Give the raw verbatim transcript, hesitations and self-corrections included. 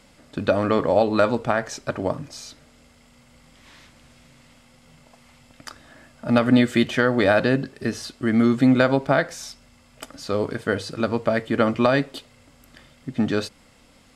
to download all level packs at once. Another new feature we added is removing level packs. So if there's a level pack you don't like, you can just